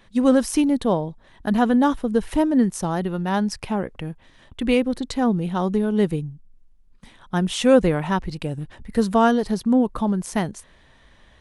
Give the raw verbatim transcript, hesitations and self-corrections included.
You will have seen it all, and have enough of the feminine side of a man's character to be able to tell me how they are living. I'm sure they are happy together, because Violet has more common sense